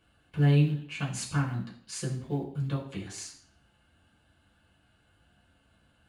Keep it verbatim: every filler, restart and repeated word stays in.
Plain, transparent, simple and obvious.